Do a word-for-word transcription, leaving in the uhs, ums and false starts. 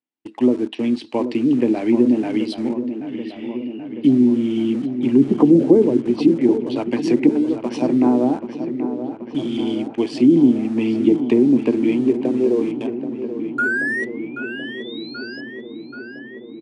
películas de Trainspotting, de la vida en el abismo, y, y lo hice como un juego al principio. O sea, pensé que no iba a pasar nada, y pues sí, me inyecté, me terminé inyectando heroína.